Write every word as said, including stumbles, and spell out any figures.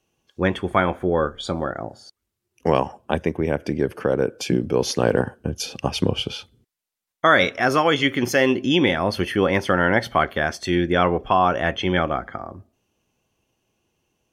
went to a Final Four somewhere else. Well, I think we have to give credit to Bill Snyder. It's osmosis. All right. As always, you can send emails, which we will answer on our next podcast, to theaudiblepod at gmail dot com.